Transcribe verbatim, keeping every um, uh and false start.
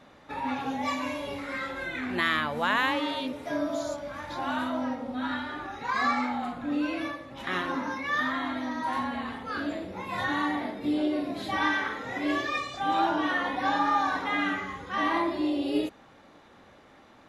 Nawaitus sauma ghadin di syahri Ramadan.